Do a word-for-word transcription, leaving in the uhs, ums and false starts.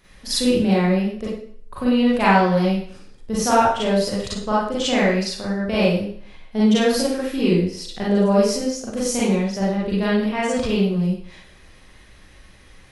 Sweet Mary, the Queen of Galilee, besought Joseph to pluck the cherries for her babe, and Joseph refused, and the voices of the singers that had begun hesitatingly